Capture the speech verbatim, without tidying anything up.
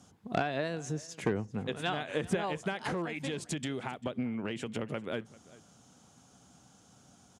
Uh, this is true. No. It's, no, not, it's, no, it's not courageous to do hot button racial jokes. I, I,